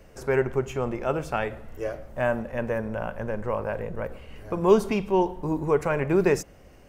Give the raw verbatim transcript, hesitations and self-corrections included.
It's better to put you on the other side, yeah, and and then uh, and then draw that in, right? Yeah. But most people who, who are trying to do this,